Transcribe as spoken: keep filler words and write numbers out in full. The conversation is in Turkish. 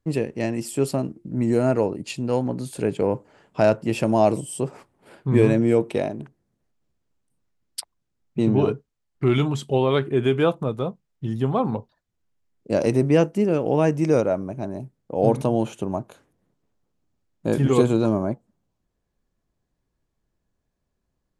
İnce yani istiyorsan milyoner ol. İçinde olmadığı sürece o hayat yaşama arzusu Hı bir hı. önemi yok yani. Bu Bilmiyorum. bölüm olarak edebiyat neden? İlgin var mı? Ya edebiyat değil, olay dil öğrenmek hani. Hı. Ortam oluşturmak. Ve Dil, ücret ör- ödememek.